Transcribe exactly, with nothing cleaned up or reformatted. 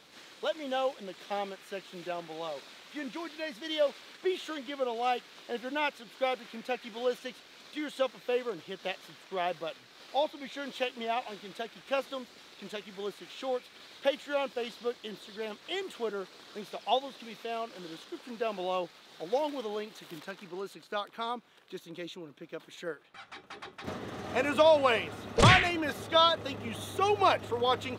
Let me know in the comment section down below. If you enjoyed today's video, be sure and give it a like. And if you're not subscribed to Kentucky Ballistics, do yourself a favor and hit that subscribe button. Also, be sure and check me out on Kentucky Customs, Kentucky Ballistics Shorts, Patreon, Facebook, Instagram, and Twitter. Links to all those can be found in the description down below, along with a link to Kentucky Ballistics dot com, just in case you want to pick up a shirt. And as always, my name is Scott. Thank you so much for watching